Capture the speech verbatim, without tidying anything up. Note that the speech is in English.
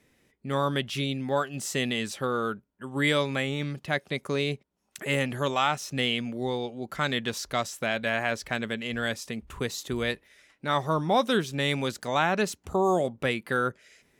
Norma Jean Mortensen is her real name, technically. And her last name, we'll, we'll kind of discuss that. That has kind of an interesting twist to it. Now, her mother's name was Gladys Pearl Baker,